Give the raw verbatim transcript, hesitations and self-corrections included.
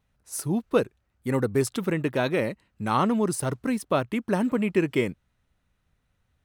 Super! என்னோட best ஃப்ரெண்டுக்காக நானும் ஒரு சர்ப்ரைஸ் பார்ட்டி பிளான் பண்ணிட்டு இருக்கேன்.